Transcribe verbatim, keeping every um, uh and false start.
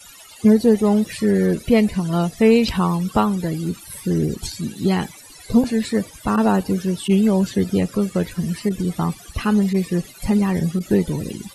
而最终是变成了非常棒的一次体验。同时是爸爸就是巡游世界各个城市地方，他们这是参加人数最多的一次。